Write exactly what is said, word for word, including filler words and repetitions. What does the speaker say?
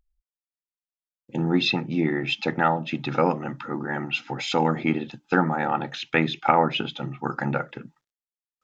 In recent years, technology development programs for solar-heated thermionic space power systems were conducted.